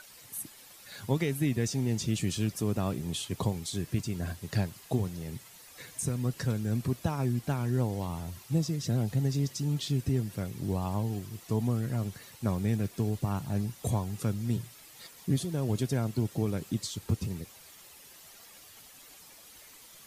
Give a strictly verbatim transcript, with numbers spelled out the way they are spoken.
我给自己的信念期许是做到饮食控制，毕竟呢，你看过年怎么可能不大鱼大肉啊？那些想想看，那些精致淀粉，哇哦，多么让脑内的多巴胺狂分泌。于是呢，我就这样度过了一直不停的